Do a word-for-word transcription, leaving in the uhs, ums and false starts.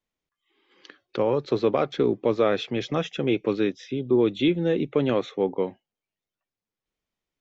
"To, co zobaczył poza śmiesznością jej pozycji, było dziwne i poniosło go."